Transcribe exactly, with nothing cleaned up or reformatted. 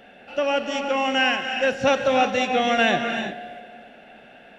सत्यवादी कौन है ते सत्यवादी कौन है?